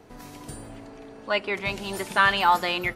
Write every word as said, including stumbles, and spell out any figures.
Like you're drinking Dasani all day and you're